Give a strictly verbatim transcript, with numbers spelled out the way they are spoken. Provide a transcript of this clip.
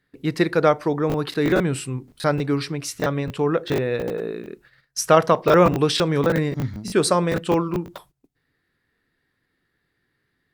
yeteri kadar programa vakit ayıramıyorsun. Seninle görüşmek isteyen mentorlar, şey, startuplar var, ulaşamıyorlar. Hani hı hı. istiyorsan mentorluk